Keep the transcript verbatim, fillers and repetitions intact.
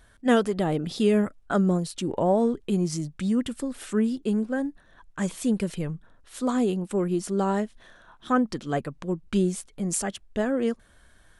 Now that I am here amongst you all in this beautiful free England, I think of him flying for his life, hunted like a poor beast in such peril.